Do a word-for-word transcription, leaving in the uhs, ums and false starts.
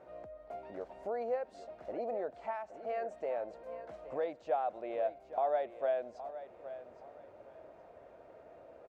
your free hips, and even your cast handstands. Great job, Leah. All right, friends.